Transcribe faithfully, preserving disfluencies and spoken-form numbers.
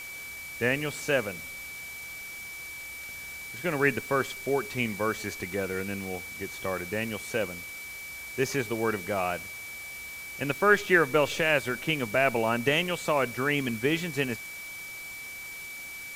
Daniel seven. We're just going to read the first fourteen verses together, and then we'll get started. Daniel seven. This is the word of God. In the first year of Belshazzar, king of Babylon, Daniel saw a dream and visions in his